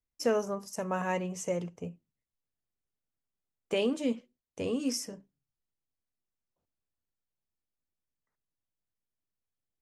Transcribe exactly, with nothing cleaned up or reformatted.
se elas não se amarrarem em C L T. Entende? Tem isso.